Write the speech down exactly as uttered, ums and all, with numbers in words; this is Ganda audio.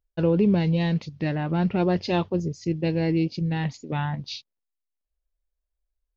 olimanya nti ddala abantu abakyakozesa eddagala ly'ekinnansi bangi.